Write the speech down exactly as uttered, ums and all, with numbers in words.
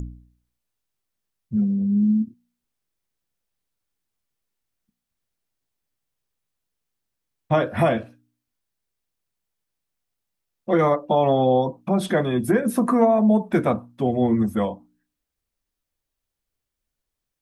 うーん。はい、はい。いや、あの、確かに喘息は持ってたと思うんですよ。